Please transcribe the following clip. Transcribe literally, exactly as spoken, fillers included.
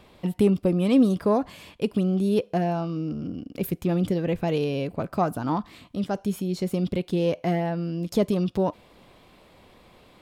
Il tempo è mio nemico e quindi um, effettivamente dovrei fare qualcosa, no? Infatti si dice sempre che um, chi ha tempo